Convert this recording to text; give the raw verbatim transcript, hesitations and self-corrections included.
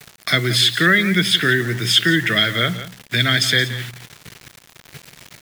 I was screwing the screw with the screwdriver. Then I said,